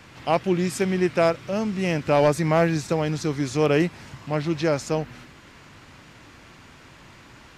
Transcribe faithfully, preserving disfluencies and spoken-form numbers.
a Polícia Militar Ambiental. As imagens estão aí no seu visor aí, uma judiação